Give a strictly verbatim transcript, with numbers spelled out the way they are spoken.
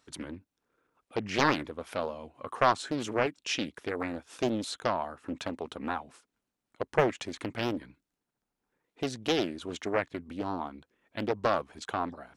a giant of a fellow, across whose right cheek there ran a thin scar from temple to mouth, approached his companion. His gaze was directed beyond and above his comrade.